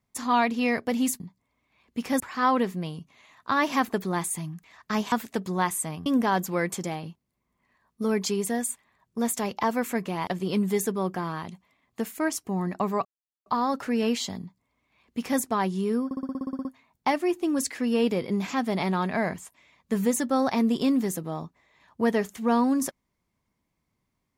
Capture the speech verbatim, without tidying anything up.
It's hard here, but he's because proud of me. I have the blessing. I have the blessing in God's word today. Lord Jesus, lest I ever forget of the invisible God, the firstborn over all creation, because by you everything was created in heaven and on earth, the visible and the invisible, whether thrones